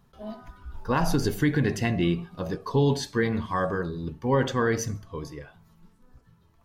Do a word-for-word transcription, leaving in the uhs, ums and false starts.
Glass was a frequent attendee of the Cold Spring Harbor Laboratory Symposia.